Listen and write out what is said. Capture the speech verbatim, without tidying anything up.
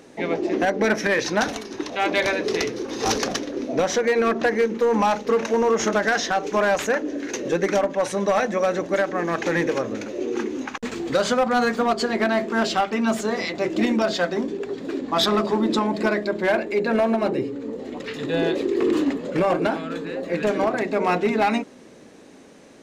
একবারে ফ্রেশ না? চার দেখা যাচ্ছে। আচ্ছা দর্শক এই নটটা কিন্তু মাত্র পনেরোশো টাকা সাত পরে আছে, যদি কারো পছন্দ হয় যোগাযোগ করে আপনারা নটটা নিতে পারবেন। দর্শক আপনারা দেখতে পাচ্ছেন এখানে এক পেয়ার শার্টিং আছে, এটা ক্রিম বার শার্টিং, মাশাআল্লাহ খুবই চমৎকার একটা পেয়ার। এটা নর না মাদি? এটা নর না, এটা নর, এটা মাদি। রানিং